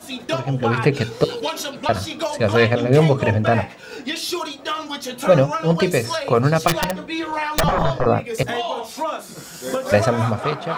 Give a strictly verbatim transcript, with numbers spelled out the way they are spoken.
Por ejemplo, viste que todo, claro, si haces el avión, vos querés ventana. Bueno, un tip es, con una página, perdón, para esa misma fecha,